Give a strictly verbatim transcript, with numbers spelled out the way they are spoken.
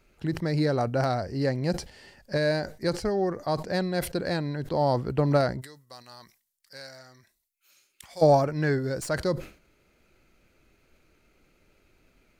lite med hela det här gänget. Eh, jag tror att en efter en utav de där gubbarna eh, har nu sagt upp